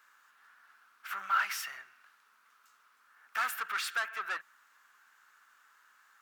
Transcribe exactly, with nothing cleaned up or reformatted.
for my sin. That's the perspective that